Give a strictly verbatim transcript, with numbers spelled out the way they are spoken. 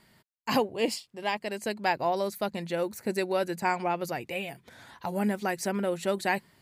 I wish that I could have took back all those fucking jokes, because it was a time where I was like, damn, I wonder if, like, some of those jokes I